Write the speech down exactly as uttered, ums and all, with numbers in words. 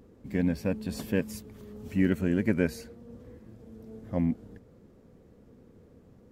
Goodness, that just fits beautifully. Look at this. How